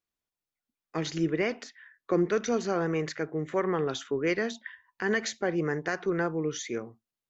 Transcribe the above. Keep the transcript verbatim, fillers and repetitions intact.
Els llibrets, com tots els elements que conformen les fogueres, han experimentat una evolució.